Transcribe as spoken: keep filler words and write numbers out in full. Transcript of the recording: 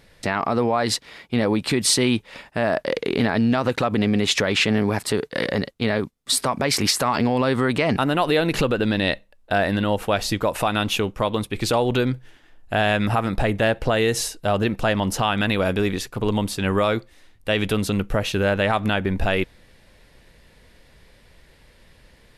Out. Otherwise, you know, we could see, uh, you know, another club in administration, and we have to, uh, you know, start basically starting all over again. And they're not the only club at the minute uh, in the Northwest who've got financial problems, because Oldham um, haven't paid their players. Uh, they didn't play them on time anyway. I believe it's a couple of months in a row. David Dunn's under pressure there. They have now been paid.